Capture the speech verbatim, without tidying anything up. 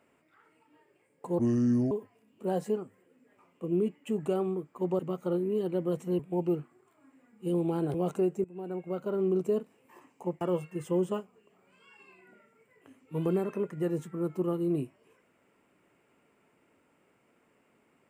Berhasil pemicu gam kebakaran ini adalah berasal dari mobil yang memanah. Wakil tim pemadam kebakaran militer Koparo de Souza membenarkan kejadian supernatural ini.